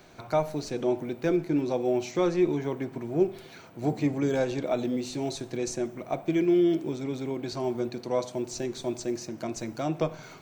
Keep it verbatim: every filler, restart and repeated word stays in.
CAF, c'est donc le thème que nous avons choisi aujourd'hui pour vous. Vous qui voulez réagir à l'émission, c'est très simple. Appelez-nous au zéro zéro deux cent vingt-trois soixante-cinq soixante-cinq cinquante cinquante